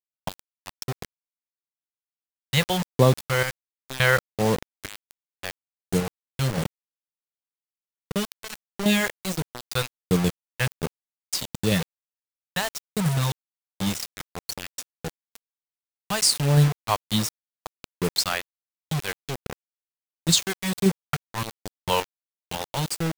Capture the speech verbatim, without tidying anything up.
Enable blocker where or your neuron. Where is a button to the network T N. That's the node these websites by storing copies of the website on their server. Distributed across the globe while also